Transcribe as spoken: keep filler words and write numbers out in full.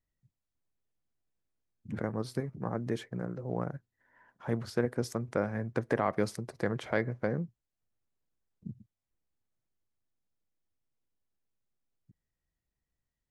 فاهم قصدي؟ محدش هنا اللي هو هيبص لك يا اسطى، انت انت بتلعب يا اسطى، انت بتعملش حاجة، فاهم؟